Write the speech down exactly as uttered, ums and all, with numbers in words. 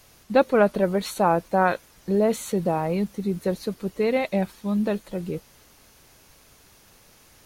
Dopo la traversata, l'Aes Sedai utilizza il suo potere e affonda il traghetto.